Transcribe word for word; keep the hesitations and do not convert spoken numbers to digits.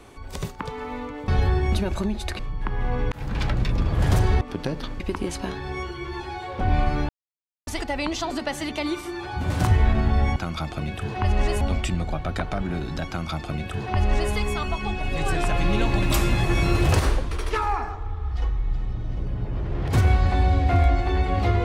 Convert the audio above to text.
Tu m'as promis, tu t'occupes. Peut-être. P T S pas. Tu sais que t'avais une chance de passer les qualifs. Atteindre un premier tour. Je... Donc tu ne me crois pas capable d'atteindre un premier tour. Parce que je sais que c'est important pour toi. Ça, ça fait mille ans qu'on est...